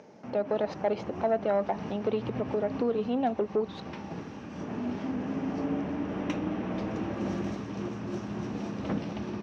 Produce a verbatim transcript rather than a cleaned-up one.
korras karistatava teoga ning riigiprokuratuuri hinnangul puudus